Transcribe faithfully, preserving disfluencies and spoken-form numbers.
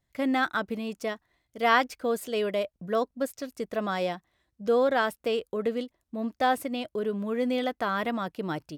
ഖന്ന അഭിനയിച്ച രാജ് ഖോസ്ലയുടെ ബ്ലോക്ക്ബസ്റ്റർ ചിത്രമായ ദോ റാസ്തേ ഒടുവിൽ മുംതാസിനെ ഒരു മുഴുനീള താരമാക്കി മാറ്റി.